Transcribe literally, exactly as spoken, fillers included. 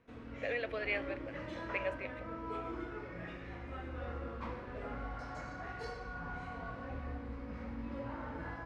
También lo podrías ver cuando tengas tiempo.